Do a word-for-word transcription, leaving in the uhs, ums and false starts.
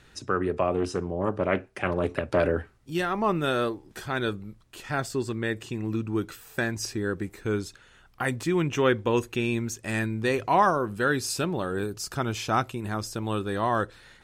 Suburbia bothers them more, but I kind of like that better. Yeah, I'm on the kind of Castles of Mad King Ludwig fence here because I do enjoy both games, and they are very similar. It's kind of shocking how similar they are.